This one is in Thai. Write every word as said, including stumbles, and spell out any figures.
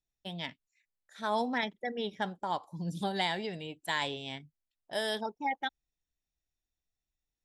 เองอ่ะเขามักจะมีคำตอบของเขาแล้วอยู่ในใจไงเออเขาแค่ต้อง